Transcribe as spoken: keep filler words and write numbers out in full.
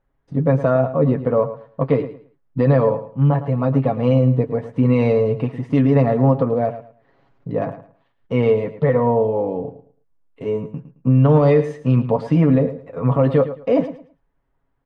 Yo pensaba, oye, pero, ok, de nuevo, matemáticamente, pues tiene que existir vida en algún otro lugar, ya. Eh, pero eh, no es imposible, mejor dicho, es